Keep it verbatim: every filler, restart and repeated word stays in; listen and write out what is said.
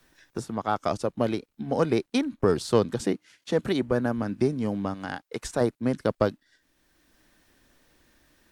Tapos makakausap mali, mo uli in person. Kasi syempre iba naman din yung mga excitement kapag